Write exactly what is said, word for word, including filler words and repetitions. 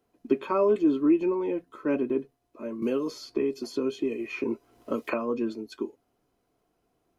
The college is regionally accredited by Middle States Association of Colleges and Schools.